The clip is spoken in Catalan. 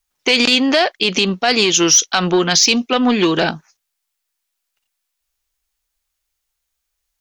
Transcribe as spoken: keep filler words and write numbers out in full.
Té llinda i timpà llisos, amb una simple motllura.